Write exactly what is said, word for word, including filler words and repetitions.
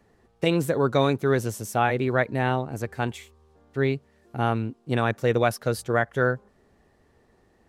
things that we're going through as a society right now, as a country. Um, you know, I play the West Coast director.